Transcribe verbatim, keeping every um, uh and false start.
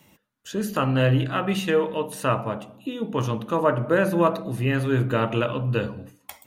"Przystanęli, aby się odsapać i uporządkować bezład uwięzły w gardle oddechów."